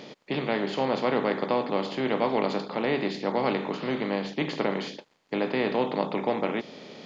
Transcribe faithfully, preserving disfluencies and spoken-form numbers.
Film räägib Soomes varjupaika taotlevast Süüria pagulasest Khaledist ja kohalikust müügimehest Wikströmist, kelle teed ootamatult kombel risti.